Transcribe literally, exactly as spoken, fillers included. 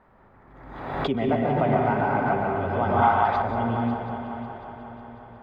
Qui m'ha d'acompanyar tant a calculador, que està una mica